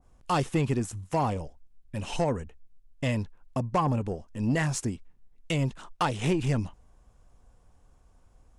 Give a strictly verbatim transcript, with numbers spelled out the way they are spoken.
I think it is vile and horrid and abominable and nasty, and I hate him.